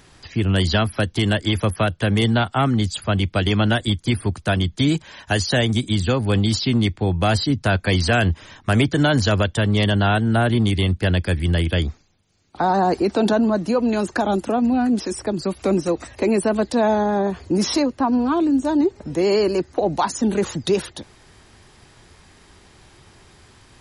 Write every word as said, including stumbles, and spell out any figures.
firana izany fa tena efa fahatramena amin'ny tsy fandripahalemana ity fokontany ity saingy izao vao nisy ny pobasy tahaka izany mametana ny zavatra niainana alina ary ny renim-pianakaviana iray. Eto Andranomadio amin'ny onze quarante-trois moa misesika amin'izao fotoana izao ka ny zavatra niseho tamin'ny alina zany dia le pobasy ny refodrefitra.